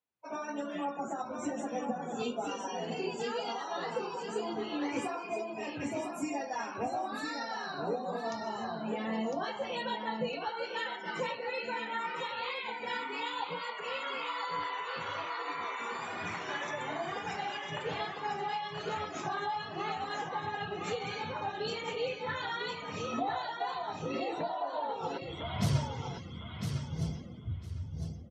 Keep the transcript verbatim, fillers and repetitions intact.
Kailangan nyo mapasabot sila sa ganda ng bahay. Isang episode sila lang. Isang sila lang. Once again, but the people we got check rate right now. Cheyenne and Danielle. Danielle. Siempre buenas y con Chai. Que vas a para que tiene que venir y Chai. No, no, no.